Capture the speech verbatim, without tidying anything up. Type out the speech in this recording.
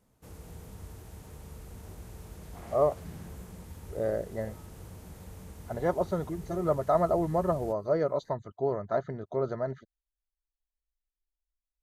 اه. آه، يعني انا شايف اصلا ان كرة السلة لما اتعمل اول مرة هو غير اصلا في الكورة. انت عارف ان الكورة زمان في